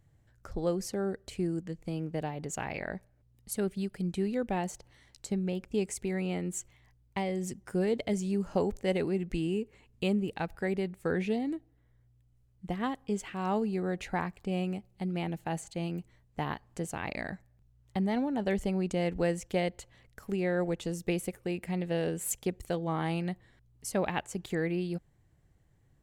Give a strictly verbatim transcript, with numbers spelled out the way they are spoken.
closer to the thing that I desire. So if you can do your best to make the experience as good as you hope that it would be in the upgraded version, that is how you're attracting and manifesting that desire. And then one other thing we did was get clear, which is basically kind of a skip the line. So at security, you